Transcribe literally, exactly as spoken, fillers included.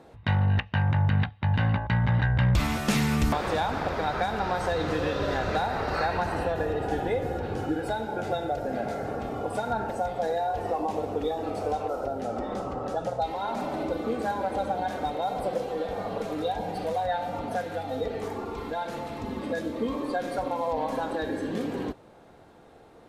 Selamat siang, perkenalkan nama saya Ibnu Dinata. Saya mahasiswa dari S P B, jurusan Perusahaan Bartender. Pesan dan pesan saya selama berkuliah di sekolah kedokteran Bali. Yang pertama, tentu saya merasa sangat bangga bisa berkuliah, berkuliah di sekolah yang bisa dibilang elit, dan dan itu saya bisa menambah wawasan saya di sini.